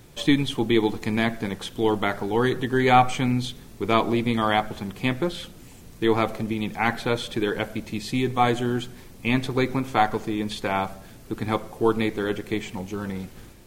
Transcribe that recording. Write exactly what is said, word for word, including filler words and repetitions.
Students will be able to connect and explore baccalaureate degree options without leaving our Appleton campus. They will have convenient access to their F E T C advisors and to Lakeland faculty and staff who can help coordinate their educational journey.